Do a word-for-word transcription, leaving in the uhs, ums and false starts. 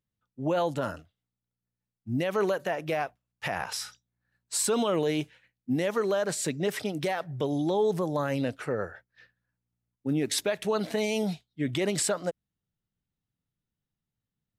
well done. Never let that gap pass. Similarly, never let a significant gap below the line occur. When you expect one thing, you're getting something that